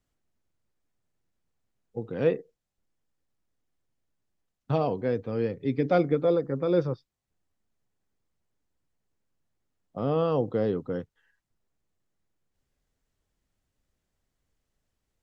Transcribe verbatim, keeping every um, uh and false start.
Ok. Ah, ok, está bien. ¿Y qué tal? ¿Qué tal? ¿Qué tal esas? Ah, ok, ok.